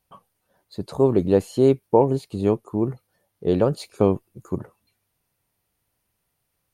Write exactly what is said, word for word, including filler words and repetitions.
Se trouvent les glaciers Polskjokull et Langjökull.